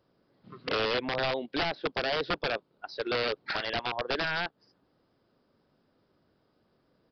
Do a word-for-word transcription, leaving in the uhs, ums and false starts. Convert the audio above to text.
Uh-huh. eh, hemos dado un plazo para eso, para hacerlo de manera más ordenada.